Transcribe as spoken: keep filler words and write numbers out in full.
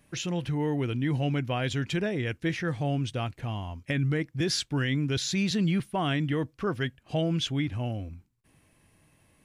Personal tour with a new home advisor today at Fisher Homes dot com and make this spring the season you find your perfect home sweet home.